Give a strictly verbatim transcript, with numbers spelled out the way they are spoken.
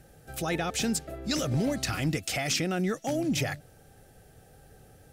flight options, you'll have more time to cash in on your own jackpot.